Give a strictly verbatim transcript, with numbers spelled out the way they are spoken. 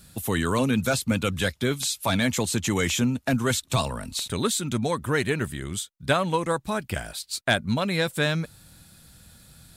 For your own investment objectives, financial situation, and risk tolerance. To listen to more great interviews, download our podcasts at Money F M.